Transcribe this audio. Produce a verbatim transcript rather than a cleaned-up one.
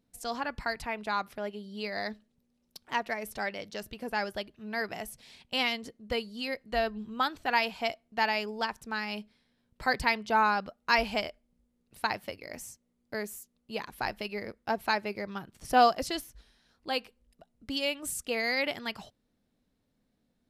Still had a part-time job for like a year after I started, just because I was like nervous. And the year, the month that I hit, that I left my part-time job, I hit five figures or yeah, five figure, a five figure month. So it's just like being scared and like